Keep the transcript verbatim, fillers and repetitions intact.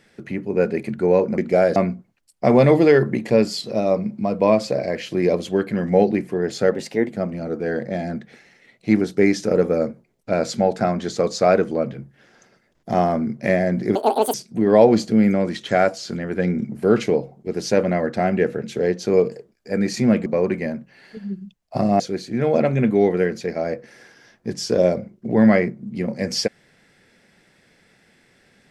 the people that they could go out and be good guys. Um, I went over there because um, my boss actually, I was working remotely for a cybersecurity company out of there, and he was based out of a, a small town just outside of London. Um, and it was, we were always doing all these chats and everything virtual with a seven hour time difference, right? So, and they seemed like about again. Mm-hmm. Uh, so I said, you know what, I'm going to go over there and say hi. It's uh, where my, you know, and